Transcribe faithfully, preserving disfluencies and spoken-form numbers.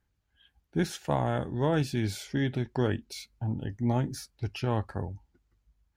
This fire rises through the grate and ignites the charcoal.